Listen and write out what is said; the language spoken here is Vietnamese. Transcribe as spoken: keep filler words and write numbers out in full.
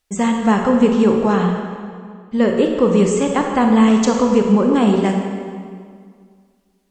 gian và công việc hiệu quả. Lợi ích của việc set up timeline cho công việc mỗi ngày là